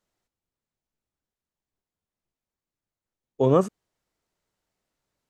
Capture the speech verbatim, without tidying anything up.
O nasıl?